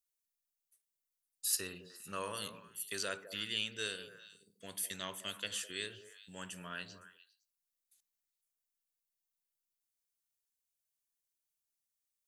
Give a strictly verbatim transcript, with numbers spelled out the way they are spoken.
Sei. Nó, fez a trilha e ainda o ponto final foi uma cachoeira, bom demais, né.